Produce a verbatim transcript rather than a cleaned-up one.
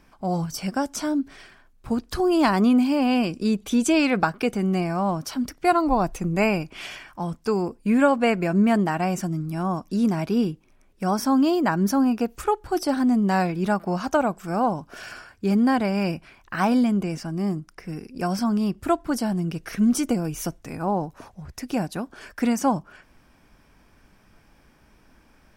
어, 제가 참 보통이 아닌 해에 이 디제이를 맡게 됐네요. 참 특별한 것 같은데 어, 또 유럽의 몇몇 나라에서는요. 이 날이 여성이 남성에게 프로포즈하는 날이라고 하더라고요. 옛날에 아일랜드에서는 그 여성이 프로포즈하는 게 금지되어 있었대요. 어, 특이하죠? 그래서